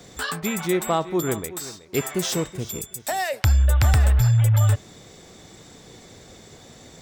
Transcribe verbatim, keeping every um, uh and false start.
DJ পাপুর remix Ekteshwar থেকে।